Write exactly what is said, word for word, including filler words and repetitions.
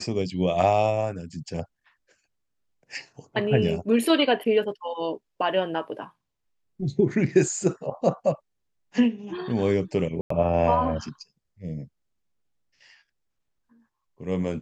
있어가지고 아, 나 진짜 아니, 어떡하냐. 물소리가 들려서 더 마려웠나 보다. 모르겠어. 좀 어이없더라고. 아, 아, 진짜. 응. 그러면